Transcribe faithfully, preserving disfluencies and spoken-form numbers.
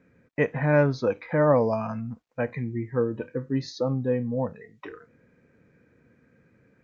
It has a carillon that can be heard every Sunday morning during